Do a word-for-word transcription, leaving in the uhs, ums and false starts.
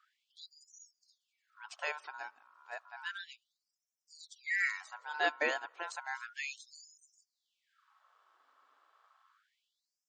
I'm not better than